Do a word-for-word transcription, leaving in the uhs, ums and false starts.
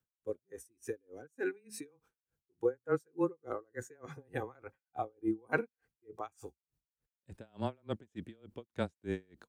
porque si se le va el servicio, tú puedes estar seguro que a la hora que sea van a llamar a averiguar qué pasó. Estábamos hablando al principio del podcast de